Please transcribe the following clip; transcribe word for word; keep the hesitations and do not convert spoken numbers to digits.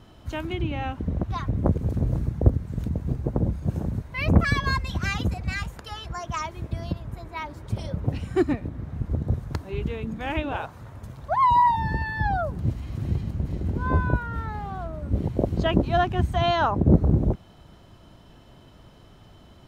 It's on video. Go. First time on the ice, and I skate like I've been doing it since I was two. Well, you're doing very well. Woo! Whoa! Check, you're like a sail.